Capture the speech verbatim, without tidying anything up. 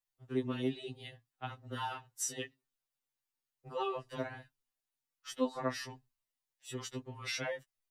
Прямая линия. Одна цель. Глава вторая. Что хорошо? Все, что повышает